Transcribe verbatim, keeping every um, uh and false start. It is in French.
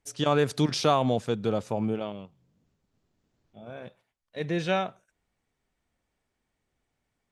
Ce qui enlève tout le charme en fait de la Formule un. Ouais. Et déjà,